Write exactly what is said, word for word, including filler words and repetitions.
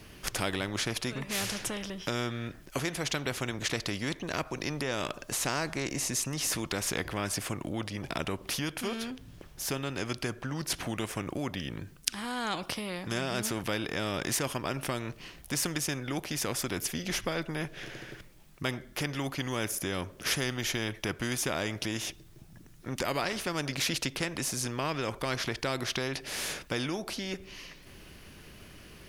tagelang beschäftigen. Ja, tatsächlich. Ähm, auf jeden Fall stammt er von dem Geschlecht der Jötun ab und in der Sage ist es nicht so, dass er quasi von Odin adoptiert wird, mhm. sondern er wird der Blutsbruder von Odin. Ah, okay. Ja, mhm. also weil er ist auch am Anfang, das ist so ein bisschen, Loki ist auch so der Zwiegespaltene. Man kennt Loki nur als der Schelmische, der Böse eigentlich. Und, aber eigentlich, wenn man die Geschichte kennt, ist es in Marvel auch gar nicht schlecht dargestellt, weil Loki